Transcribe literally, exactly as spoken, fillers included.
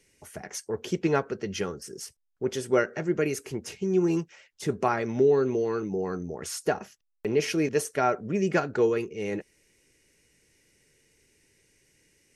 effects or keeping up with the Joneses, which is where everybody's continuing to buy more and more and more and more stuff. Initially, this got really got going in